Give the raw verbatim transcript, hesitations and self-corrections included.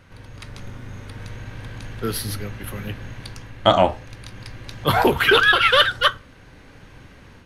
This is gonna be funny. Uh-oh. Oh, God.